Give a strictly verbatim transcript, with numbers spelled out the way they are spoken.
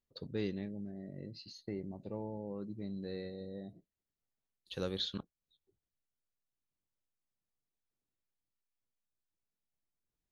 Fatto bene come sistema, però dipende, c'è da persona.